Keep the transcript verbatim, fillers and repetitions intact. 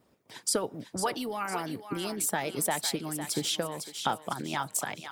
So what you are on the inside is actually going to show up on the outside.